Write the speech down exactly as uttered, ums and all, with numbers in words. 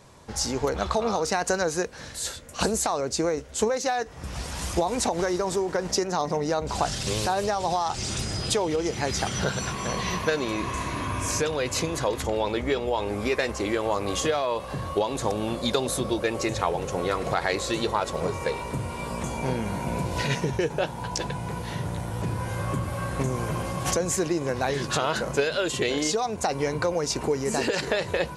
机会。那空头现在真的是很少有机会，除非现在王虫的移动速度跟尖长虫一样快，但是那样的话就有点太强。那你身为清朝虫王的愿望，耶诞节愿望，你是要王虫移动速度跟监察王虫一样快，还是异化虫会飞？嗯，嗯，真是令人难以抉择，只能二选一。希望展元跟我一起过耶诞节。